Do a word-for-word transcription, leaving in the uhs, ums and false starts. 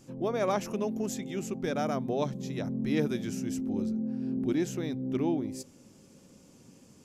O Homem Elástico não conseguiu superar a morte e a perda de sua esposa. Por isso entrou em